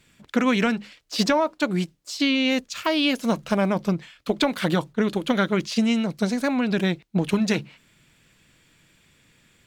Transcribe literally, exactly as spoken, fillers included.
그리고 이런 지정학적 위치의 차이에서 나타나는 어떤 독점 가격, 그리고 독점 가격을 지닌 어떤 생산물들의 뭐 존재,